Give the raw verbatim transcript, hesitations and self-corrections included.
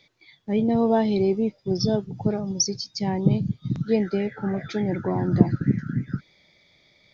ari naho bahereye bifuza gukora umuziki cyane ugendeye ku muco nyarwanda